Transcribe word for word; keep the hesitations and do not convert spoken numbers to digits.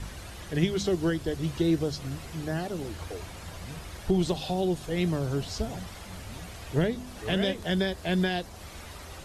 And he was so great that he gave us Natalie Cole, who was a Hall of Famer herself, right? right? And that and that and that